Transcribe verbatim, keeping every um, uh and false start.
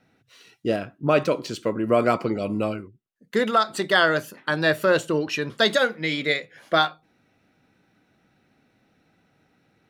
Yeah, my doctor's probably rung up and gone, no. Good luck to Gareth and their first auction. They don't need it, but